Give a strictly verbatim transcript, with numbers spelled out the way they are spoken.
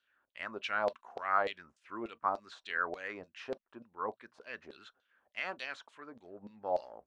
and the child cried and threw it upon the stairway and chipped and broke its edges, and asked for the golden ball.